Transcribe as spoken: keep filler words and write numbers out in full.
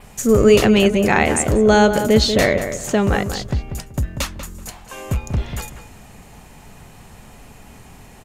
Absolutely amazing, guys. Love this shirt so much.